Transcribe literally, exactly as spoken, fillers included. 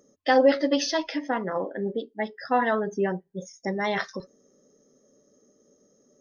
Gelwir dyfeisiau cyfrannol yn feicorolyddion neu systemau archwilio.